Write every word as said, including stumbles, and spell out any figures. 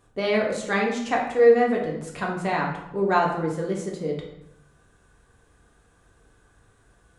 There a strange chapter of evidence comes out, or rather is elicited.